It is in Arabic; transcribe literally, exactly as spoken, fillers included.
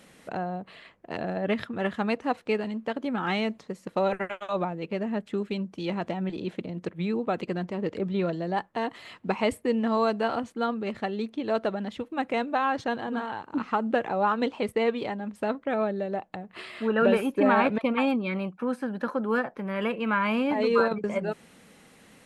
آه، آه، رخم رخامتها في كده ان انت تاخدي ميعاد في السفارة، وبعد كده هتشوفي انت هتعملي ايه في الانترفيو، وبعد كده انت هتتقبلي ولا لأ. بحس ان هو ده اصلا بيخليكي لو طب انا اشوف مكان بقى عشان انا احضر او اعمل حسابي انا مسافرة ولا لأ. ولو بس لقيتي آه، ميعاد من- كمان، يعني البروسس بتاخد وقت ان انا الاقي ميعاد ايوه وبعدين اتقدم. بالظبط.